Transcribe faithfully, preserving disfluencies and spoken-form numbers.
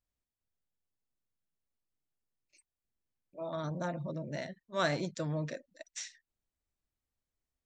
ああ、なるほどね。まあいいと思うけどね。